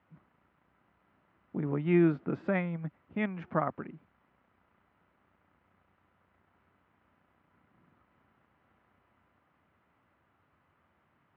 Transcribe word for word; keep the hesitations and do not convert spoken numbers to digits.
we will use the same hinge property.